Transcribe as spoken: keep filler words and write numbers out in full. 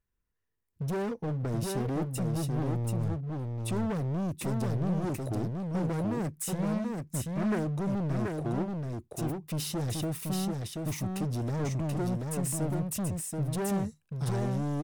jẹ́ ọgbà ìṣeré tí gbogbo tí ó wà ní Ìkẹjà nílùú Èkó. Ọgbà náà tí ìpínlẹ̀ gómìnà Èkó ti fi ṣe àṣẹ fún oṣù kejìlá ọdún twenty seventeen jẹ́ ààyè